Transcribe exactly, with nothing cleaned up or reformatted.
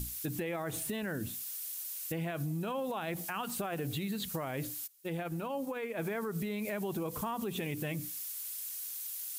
that they are sinners. They have no life outside of Jesus Christ. They have no way of ever being able to accomplish anything.